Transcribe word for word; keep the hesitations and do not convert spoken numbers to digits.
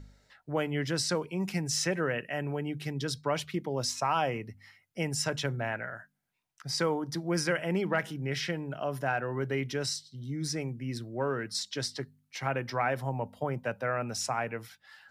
when you're just so inconsiderate and when you can just brush people aside in such a manner. So was there any recognition of that, or were they just using these words just to try to drive home a point that they're on the side of